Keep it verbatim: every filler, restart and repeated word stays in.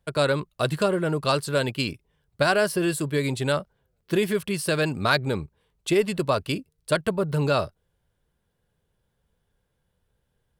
ప్రకారం అధికారులను కాల్చడానికి పారాసిరిస్ ఉపయోగించిన త్రీ ఫిఫ్టీ సెవెన్ మాగ్నమ్ చేతి తుపాకీ చట్టబద్ధంగా